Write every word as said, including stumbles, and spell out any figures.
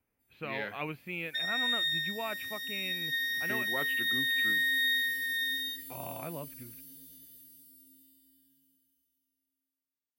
So yeah. I was seeing, and I don't know. Did you watch fucking? I know. Dude, it, watch the Goof Troop. Oh, I love Goof.